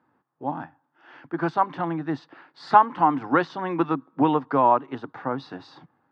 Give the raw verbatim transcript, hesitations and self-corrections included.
Why? Because I'm telling you this, sometimes wrestling with the will of God is a process.